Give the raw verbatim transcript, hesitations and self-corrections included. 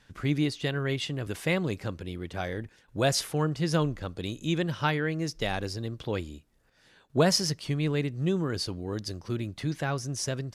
The previous generation of the family company retired, Wes formed his own company, even hiring his dad as an employee. Wes has accumulated numerous awards, including two thousand seventeen